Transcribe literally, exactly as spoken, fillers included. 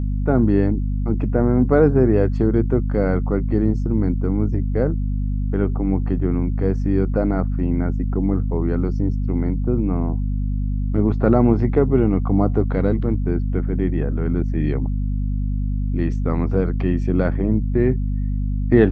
También, aunque también me parecería chévere tocar cualquier instrumento musical, pero como que yo nunca he sido tan afín, así como el hobby a los instrumentos, no. Me gusta la música, pero no como a tocar algo, entonces preferiría lo de los idiomas. Listo, vamos a ver qué dice la gente. Sí, el